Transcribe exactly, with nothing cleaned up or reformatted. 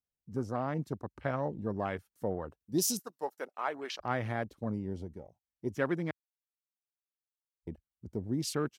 designed to propel your life forward. This is the book that I wish I had twenty years ago. It's everything I need with the research,